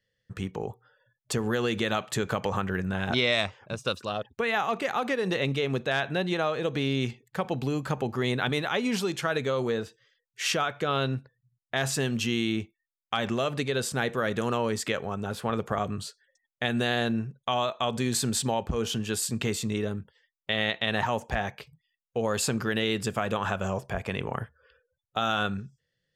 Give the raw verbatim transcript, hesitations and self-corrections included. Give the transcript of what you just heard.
people to really get up to a couple hundred in that. Yeah, that stuff's loud. But yeah, I'll get I'll get into endgame with that. And then, you know, it'll be a couple blue, couple green. I mean, I usually try to go with shotgun, S M G. I'd love to get a sniper. I don't always get one. That's one of the problems. And then I'll I'll do some small potions just in case you need them, and, and a health pack or some grenades if I don't have a health pack anymore. Um,